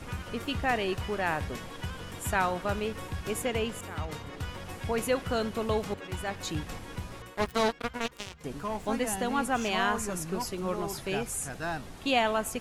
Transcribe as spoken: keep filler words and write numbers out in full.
e ficarei curado. Salva-me e serei salvo, pois eu canto louvores a ti. Os outros me dizem: onde estão as ameaças que o Senhor nos fez? Que elas se